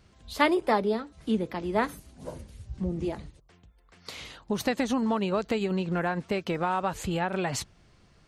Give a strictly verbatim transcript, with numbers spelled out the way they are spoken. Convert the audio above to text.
sanitaria y de calidad mundial. Usted es un monigote y un ignorante que va a vaciar la